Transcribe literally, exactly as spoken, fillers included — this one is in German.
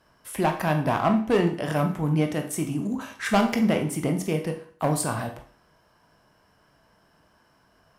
Flackernder Ampeln, ramponierter C D U, schwankender Inzidenzwerte außerhalb.